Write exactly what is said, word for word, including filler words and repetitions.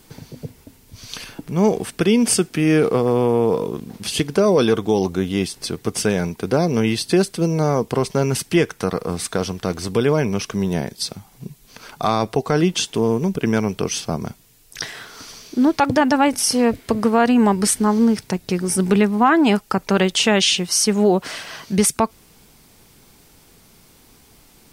Ну, в принципе, всегда у аллерголога есть пациенты, да, но, естественно, просто, наверное, спектр, скажем так, заболеваний немножко меняется. А по количеству, ну, примерно то же самое. Ну, тогда давайте поговорим об основных таких заболеваниях, которые чаще всего беспокоят